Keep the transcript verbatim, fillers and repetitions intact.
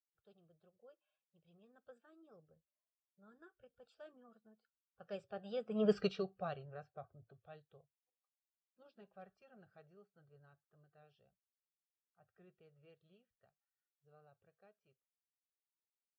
Кто-нибудь другой непременно позвонил бы, но она предпочла мерзнуть, пока из подъезда не выскочил парень в распахнутом пальто. Нужная квартира находилась на двенадцатом этаже. Открытая дверь лифта звала прокатиться.